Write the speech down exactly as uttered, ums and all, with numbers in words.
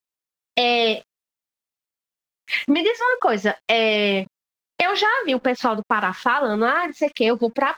É... Me diz uma coisa, é... eu já vi o pessoal do Pará falando, ah, não sei o que, eu vou pra